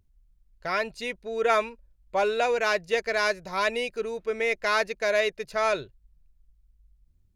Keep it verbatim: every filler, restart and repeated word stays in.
काञ्चीपुरम पल्लव राज्यक राजधानीक रूपमे काज करैत छल।